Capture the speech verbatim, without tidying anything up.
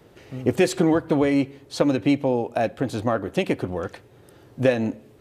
Mm-hmm. If this can work the way some of the people at Princess Margaret think it could work, then